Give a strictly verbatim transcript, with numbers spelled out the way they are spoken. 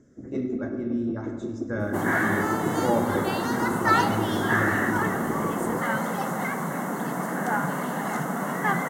Aquele, aquele artista pobre.